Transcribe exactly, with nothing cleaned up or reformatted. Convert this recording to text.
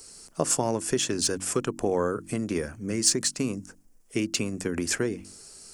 A Fall of Fishes at Futtehpore, India, May sixteenth, eighteen thirty-three.